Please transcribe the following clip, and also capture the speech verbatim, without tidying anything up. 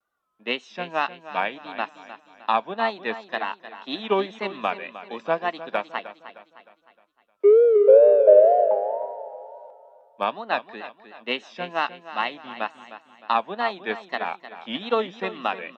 列車が参ります。危ないですから黄色い線までお下がりください。まもなく列車が参ります。危ないですから黄色い線まで